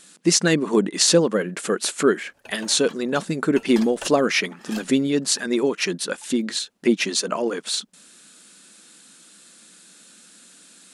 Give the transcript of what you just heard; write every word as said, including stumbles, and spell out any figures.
This neighbourhood is celebrated for its fruit, and certainly nothing could appear more flourishing than the vineyards and the orchards of figs, peaches and olives.